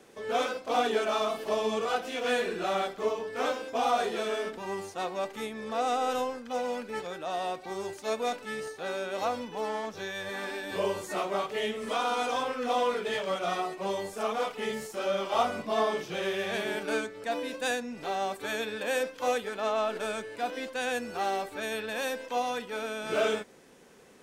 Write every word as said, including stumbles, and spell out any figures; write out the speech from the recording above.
De paille là, faudra tirer la courte paille. Pour savoir qui m'a l'on lire là, pour savoir qui sera mangé. Pour savoir qui m'a l'on lire là, pour savoir qui sera mangé. Le capitaine a fait les pailles là, le capitaine a fait les pailles. Le